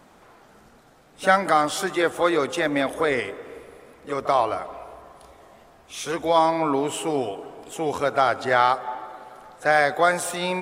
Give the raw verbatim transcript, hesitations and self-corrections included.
香港世界佛友见面会又到了，时光如梭，祝贺大家在观世音